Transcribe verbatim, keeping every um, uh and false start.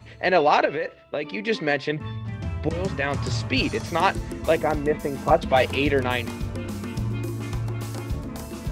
And a lot of it, like you just mentioned, boils down to speed. It's not like I'm missing putts by eight or nine